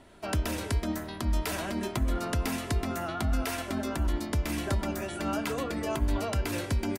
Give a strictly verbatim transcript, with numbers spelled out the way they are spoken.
Nama gazalo ya malami